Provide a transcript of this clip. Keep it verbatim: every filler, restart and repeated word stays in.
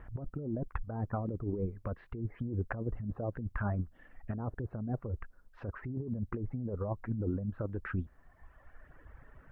Butler leapt back out of the way, but Stacy recovered himself in time, and after some effort, succeeded in placing the rock in the limbs of the tree.